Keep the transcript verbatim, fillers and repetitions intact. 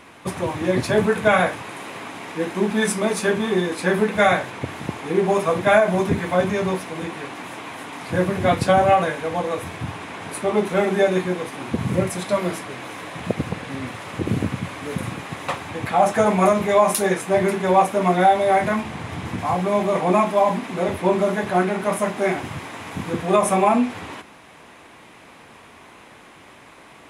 दोस्तों ये छः फीट का है, ये टू पीस में छः फीट छः फीट का है। ये भी बहुत हल्का है, बहुत ही किफ़ायती है दोस्तों। देखिए छः फीट का अच्छा राड है, ज़बरदस्त। इसको भी थ्रेड दिया, देखिए दोस्तों थ्रेड सिस्टम है इसको। ये खासकर मरल के वास्ते, स्नैक हिट के वास्ते मंगाया मैं आइटम। आप लोग अगर होना तो आप मेरे फ़ोन करके कांटेक्ट कर सकते हैं। ये पूरा सामान